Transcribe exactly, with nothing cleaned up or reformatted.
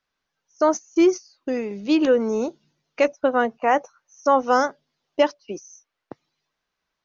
cent six rue Villoni, quatre-vingt-quatre, cent vingt Pertuis